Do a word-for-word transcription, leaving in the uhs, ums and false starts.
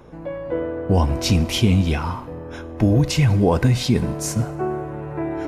望尽天涯，不见我的影子，